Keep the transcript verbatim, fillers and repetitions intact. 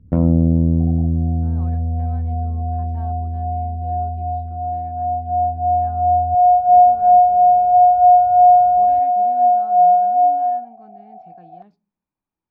저는 어렸을 때만 해도 가사보다는 멜로디 위주로 노래를 많이 들었었는데요. 그래서 그런지 어, 노래를 들으면서 눈물을 흘린다라는 거는 제가 이해할 수